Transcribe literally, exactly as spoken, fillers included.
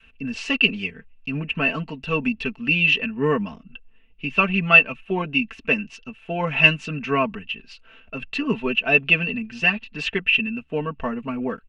In the second year, in which my uncle Toby took Liege and Roermond, he thought he might afford the expense of four handsome drawbridges, of two of which I have given an exact description in the former part of my work.